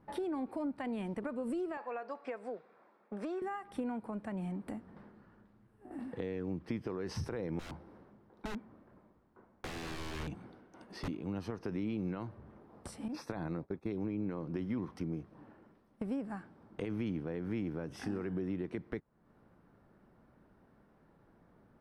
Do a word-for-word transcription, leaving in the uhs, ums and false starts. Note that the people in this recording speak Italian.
Chi non conta niente, proprio viva con la W, viva chi non conta niente. È un titolo estremo. Sì, una sorta di inno. Sì. Strano, perché è un inno degli ultimi. Evviva! Evviva, evviva, si dovrebbe dire che peccato.